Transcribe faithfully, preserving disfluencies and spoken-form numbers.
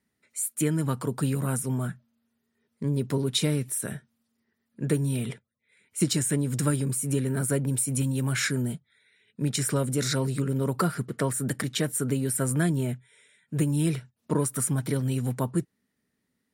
стены вокруг ее разума. Не получается. Даниэль. Сейчас они вдвоем сидели на заднем сиденье машины. Мечислав держал Юлю на руках и пытался докричаться до ее сознания. Даниэль просто смотрел на его попытки.